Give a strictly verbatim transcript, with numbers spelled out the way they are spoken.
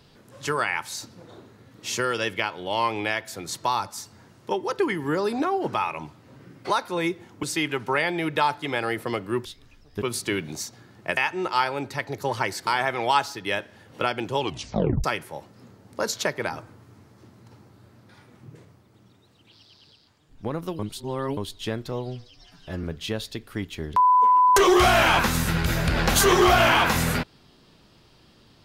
Giraffes. Sure, they've got long necks and spots, but what do we really know about them? Luckily, we received a brand new documentary from a group of students at Staten Island Technical High School. I haven't watched it yet, but I've been told it's insightful. Let's check it out. One of the most gentle and majestic creatures. Giraffes! Giraffes!